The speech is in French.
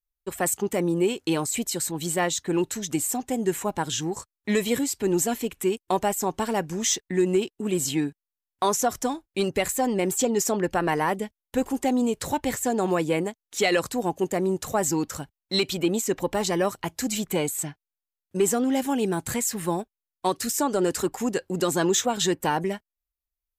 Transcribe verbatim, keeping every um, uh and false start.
surface contaminée et ensuite sur son visage que l'on touche des centaines de fois par jour, le virus peut nous infecter en passant par la bouche, le nez ou les yeux. En sortant, une personne, même si elle ne semble pas malade, peut contaminer trois personnes en moyenne, qui à leur tour en contaminent trois autres. L'épidémie se propage alors à toute vitesse. Mais en nous lavant les mains très souvent, en toussant dans notre coude ou dans un mouchoir jetable,